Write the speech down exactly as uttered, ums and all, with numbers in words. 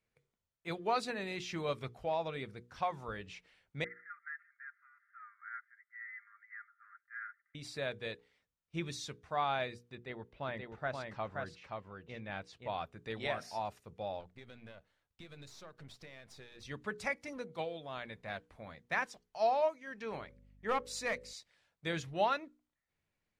it wasn't an issue of the quality of the coverage. Mayfield mentioned this also after the game on the Amazon desk. He said that he was surprised that they were playing, they were press, playing coverage press coverage in that spot, in, that they yes. weren't off the ball. Given the given the circumstances, you're protecting the goal line at that point. That's all you're doing. You're up six. There's one